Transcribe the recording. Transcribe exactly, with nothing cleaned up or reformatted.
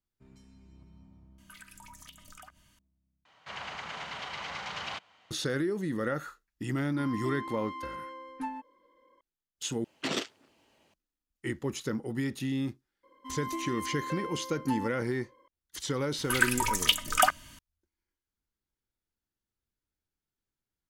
Sériový vrah jménem Jurek Walter. Svou i počtem obětí předčil všechny ostatní vrahy v celé severní Evropě.